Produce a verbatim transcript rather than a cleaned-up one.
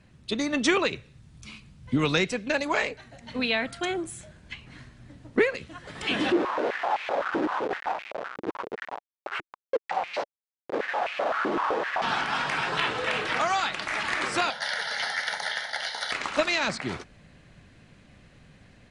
Janine and Julie. You related in any way? We are twins. Really? All right. So, let me ask you.